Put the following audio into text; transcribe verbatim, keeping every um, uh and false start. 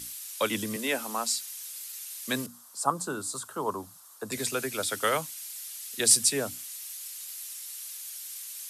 og eliminere Hamas. Men samtidig så skriver du, at det kan slet ikke lade sig gøre. Jeg citerer,